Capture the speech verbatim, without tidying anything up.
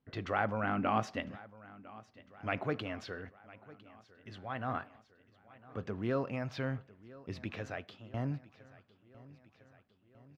to drive around Austin? My quick answer is why not? But the real answer is because I can